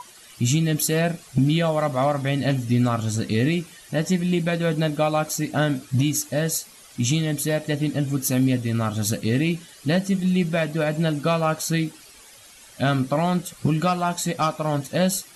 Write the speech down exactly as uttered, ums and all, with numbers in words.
يجينا بسعر مية وربعة وربعين ألف دينار جزائري. الهاتف اللي بعدو عندنا الجالاكسي ام عشرة اس يجينا بسعر ثلاثين ألف وتسعمية دينار جزائري. الهاتف اللي بعدو عندنا الجالاكسي ام ثلاثين والجالاكسي ا ثلاثين اس